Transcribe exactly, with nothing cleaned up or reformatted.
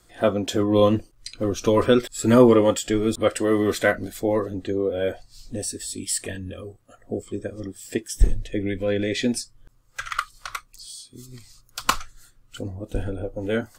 having to run a restored health. So now what I want to do is back to where we were starting before and do a an S F C scan now, and hopefully that will fix the integrity violations. Let's see. Don't know what the hell happened there.